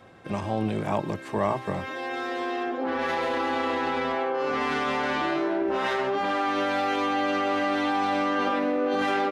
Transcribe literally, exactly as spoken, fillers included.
and a whole new outlook for opera.